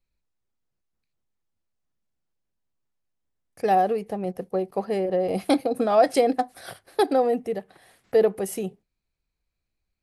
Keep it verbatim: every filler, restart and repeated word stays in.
Claro, y también te puede coger eh, una ballena. No, mentira. Pero pues sí.